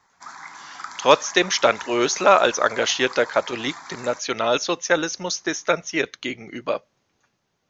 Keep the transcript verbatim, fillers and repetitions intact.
Trotzdem stand Rösler als engagierter Katholik dem Nationalsozialismus distanziert gegenüber.